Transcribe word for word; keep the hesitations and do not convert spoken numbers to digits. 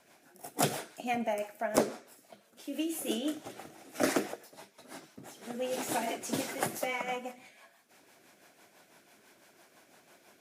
handbag from Q V C. Really excited to get this bag.